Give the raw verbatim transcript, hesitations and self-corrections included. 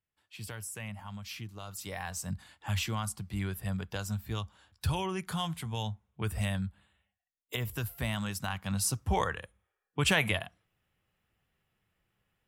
She starts saying how much she loves Yaz and how she wants to be with him, but doesn't feel totally comfortable with him if the family's not going to support it, which I get.